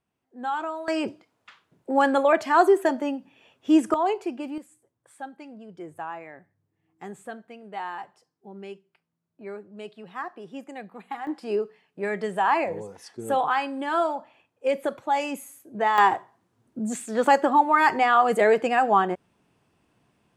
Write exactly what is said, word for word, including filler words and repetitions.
Not only when the Lord tells you something, He's going to give you something you desire and something that will make your make you happy. He's going to grant you your desires. Oh, that's good. So I know it's a place that just, just like the home we're at now is everything I wanted.